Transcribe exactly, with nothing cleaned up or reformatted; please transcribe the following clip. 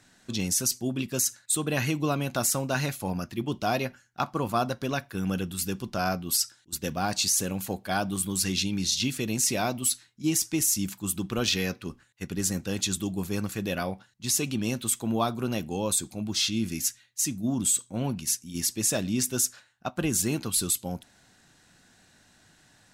audiências públicas sobre a regulamentação da reforma tributária aprovada pela Câmara dos Deputados. Os debates serão focados nos regimes diferenciados e específicos do projeto. Representantes do governo federal de segmentos como agronegócio, combustíveis, seguros, O N Gs e especialistas apresentam seus pontos